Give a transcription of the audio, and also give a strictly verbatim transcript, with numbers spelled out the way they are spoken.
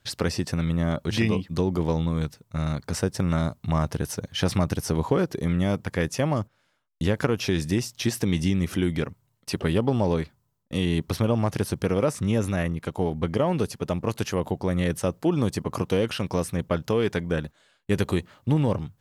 Спросите, на меня очень дол- долго волнует э, касательно «Матрицы». Сейчас «Матрица» выходит, и у меня такая тема. Я, короче, здесь чисто медийный флюгер. Типа, я был малой и посмотрел «Матрицу» первый раз, не зная никакого бэкграунда. Типа, там просто чувак уклоняется от пуль, ну, типа, крутой экшен, классные пальто и так далее. Я такой, ну, норм.